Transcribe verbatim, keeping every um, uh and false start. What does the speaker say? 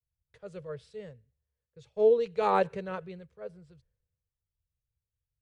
because of our sin. Because holy God cannot be in the presence of